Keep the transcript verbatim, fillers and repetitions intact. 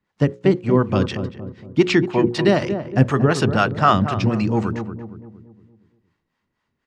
that fit your budget. Get your quote today at Progressive dot com to join the over